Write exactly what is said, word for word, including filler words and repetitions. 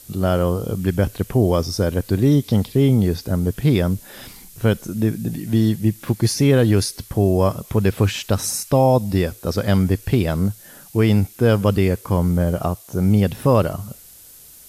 lära och bli bättre på, alltså så här, retoriken kring just M V P:n. För att det, vi, vi fokuserar just på, på det första stadiet, alltså M V P:n, och inte vad det kommer att medföra.